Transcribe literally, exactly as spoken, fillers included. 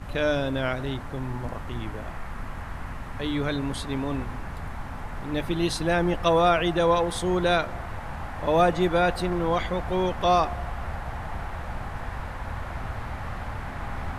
كان عليكم رقيبا. أيها المسلمون، إن في الإسلام قواعد وأصولا وواجبات وحقوقا